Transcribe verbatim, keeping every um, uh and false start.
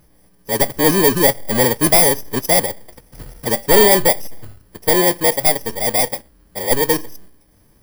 So I got the four euros here, and one of the three dollars in Starbucks. I got twenty-nine bucks. The twenty-nine commercial harvesters that I buy from, on a regular basis.